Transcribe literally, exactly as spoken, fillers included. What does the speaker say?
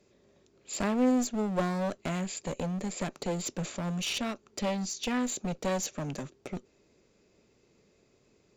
Sirens will wail as the interceptors perform sharp turns just meters from the pl-